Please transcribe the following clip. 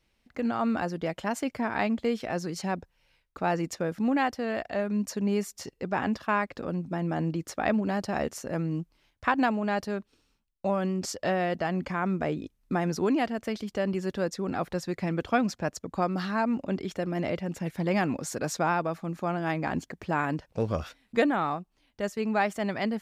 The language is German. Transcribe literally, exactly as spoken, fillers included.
genommen, also der Klassiker eigentlich. Also ich habe quasi zwölf Monate ähm, zunächst beantragt und mein Mann die zwei Monate als ähm, Partnermonate. Und äh, dann kam bei meinem Sohn ja tatsächlich dann die Situation auf, dass wir keinen Betreuungsplatz bekommen haben und ich dann meine Elternzeit verlängern musste. Das war aber von vornherein gar nicht geplant. Oha. Genau. Deswegen war ich dann im Ende,